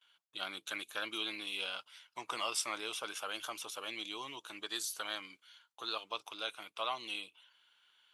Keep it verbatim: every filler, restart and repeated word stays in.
يعني كان الكلام بيقول ان ي- ممكن ارسنال يوصل ل سبعين خمسة وسبعين مليون، وكان بيريز تمام. كل الاخبار كلها كانت طالعه ان